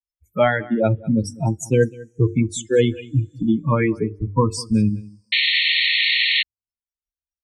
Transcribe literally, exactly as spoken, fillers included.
Far the alchemist answered, looking straight into the eyes of the horseman.